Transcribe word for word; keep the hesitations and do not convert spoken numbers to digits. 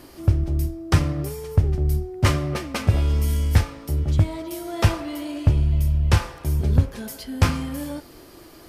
January, look up to you.